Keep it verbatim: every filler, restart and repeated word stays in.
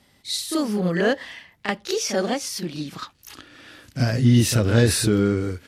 Sauvons-le. À qui s'adresse ce livre ? Ah, il s'adresse euh,